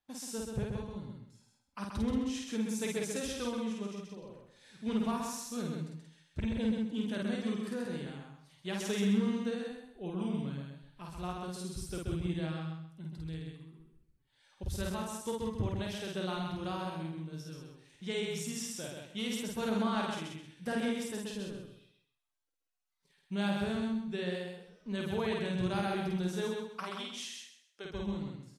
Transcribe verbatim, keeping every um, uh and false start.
lasă pe pământ. Atunci când se găsește un mijlocitor, un vas sfânt, prin intermediul căreia ea să inunde o lume aflată sub stăpânirea întunericului. Observați, totul pornește de la îndurarea lui Dumnezeu. Ea există, ea este fără margini, dar ea este în ceruri. Noi avem de nevoie de îndurarea lui Dumnezeu aici, pe pământ.